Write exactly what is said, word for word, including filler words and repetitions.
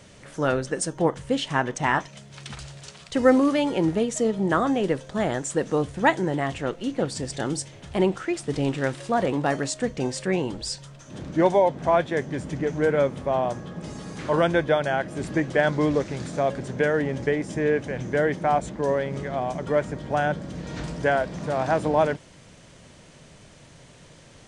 flows that support fish habitat, to removing invasive, non-native plants that both threaten the natural ecosystems and increase the danger of flooding by restricting streams. The overall project is to get rid of um, Arundo-Donax, this big bamboo-looking stuff. It's a very invasive and very fast-growing, uh, aggressive plant that uh, has a lot of